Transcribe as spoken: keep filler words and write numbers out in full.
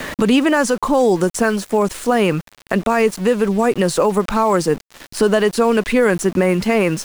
but even as a coal that sends forth flame, and by its vivid whiteness overpowers it, so that its own appearance it maintains,